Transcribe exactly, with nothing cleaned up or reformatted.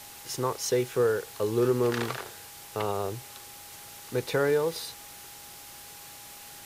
It's not safe for aluminum uh, materials.